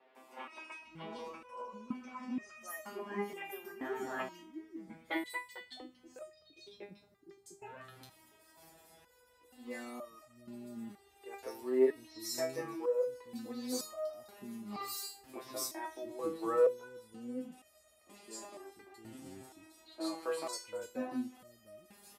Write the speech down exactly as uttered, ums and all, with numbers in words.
Yum. Got the rib, second rub, with some, uh, with some applewood rub. So first time I tried that.